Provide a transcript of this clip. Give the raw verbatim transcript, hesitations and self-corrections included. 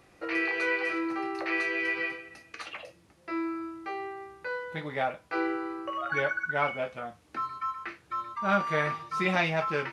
I think we got it. Yep, got it that time. Okay, see how you have to